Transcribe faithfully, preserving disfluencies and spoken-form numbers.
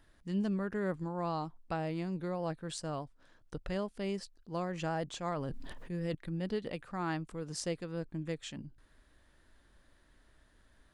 Then the murder of Marat by a young girl like herself, the pale-faced, large-eyed Charlotte, who had committed a crime for the sake of a conviction.